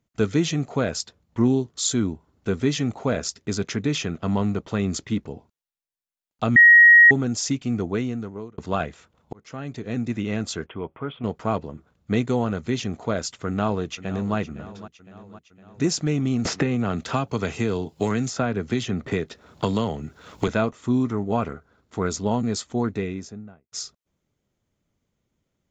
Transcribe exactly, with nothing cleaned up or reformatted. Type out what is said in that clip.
The Vision Quest, Brule, Sioux. The Vision Quest is a tradition among the Plains people. A woman seeking the way in the road of life, or trying to end the answer to a personal problem, may go on a vision quest for knowledge and enlightenment. This may mean staying on top of a hill or inside a vision pit, alone, without food or water, for as long as four days and nights.